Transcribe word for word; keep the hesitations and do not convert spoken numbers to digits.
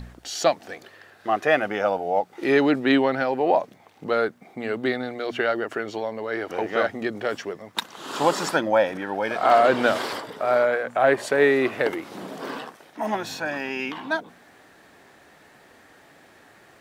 something. Montana would be a hell of a walk. It would be one hell of a walk. But, you know, being in the military, I've got friends along the way. Hopefully I can get in touch with them. So what's this thing weigh? Have you ever weighed it? Uh, no. Uh, I say heavy. I'm going to say not